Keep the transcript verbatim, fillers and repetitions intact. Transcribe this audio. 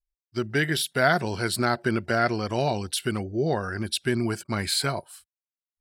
The biggest battle has not been a battle at all. It's been a war, and it's been with myself.